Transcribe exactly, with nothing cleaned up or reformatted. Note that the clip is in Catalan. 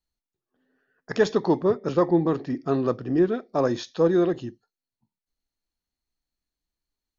Aquesta copa es va convertir en la primera a la història de l'equip.